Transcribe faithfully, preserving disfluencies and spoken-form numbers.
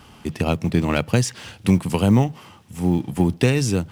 été raconté dans la presse. Donc vraiment, vos, vos thèses